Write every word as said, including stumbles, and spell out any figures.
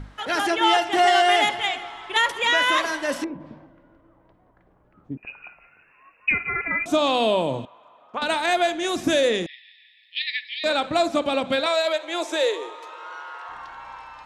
Gracias, mi gente. Gracias. Un beso grande, sí. Para Even Music. El aplauso para los pelados de Even Music.